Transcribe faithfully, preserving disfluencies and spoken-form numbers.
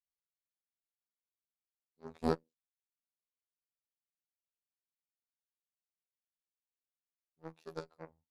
OK. OK, d'accord.